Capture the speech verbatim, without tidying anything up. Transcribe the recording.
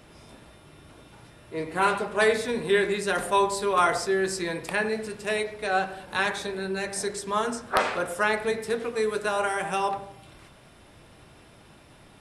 In contemplation, here, these are folks who are seriously intending to take uh, action in the next six months, but frankly, typically without our help,